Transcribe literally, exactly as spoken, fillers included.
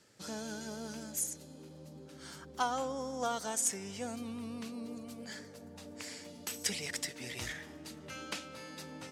Kız Allah'a sıyın, tilekti verir.